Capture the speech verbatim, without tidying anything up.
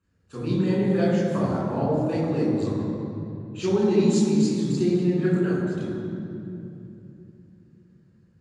So he manufactured five, all fake labels on them, showing that each species was taking a different altitude.